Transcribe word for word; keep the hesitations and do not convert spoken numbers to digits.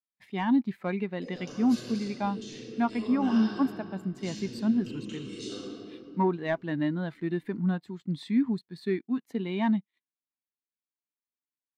Fjerne de folkevalgte regionspolitikere, når regionen onsdag præsenterer sit sundhedsudspil. Målet er blandt andet at flytte fem hundrede tusind sygehusbesøg ud til lægerne,